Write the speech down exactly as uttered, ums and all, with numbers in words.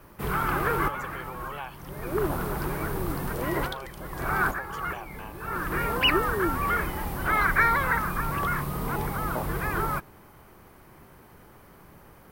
เราจะไปรู้ล่ะเขาคิดแบบนั้น